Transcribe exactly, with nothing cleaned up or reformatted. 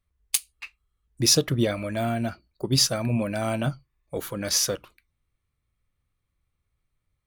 Bisatu bya munaana kubisaamu munaana ofuna ssatu.